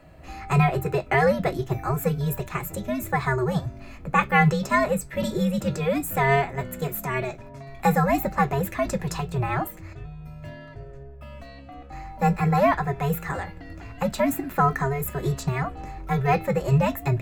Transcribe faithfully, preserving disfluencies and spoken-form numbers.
I know it's a bit early, but you can also use the cat stickers for Halloween. The background detail is pretty easy to do, so let's get started. As always, apply base coat to protect your nails. Then a layer of a base color. I chose some fall colors for each nail, a red for the index and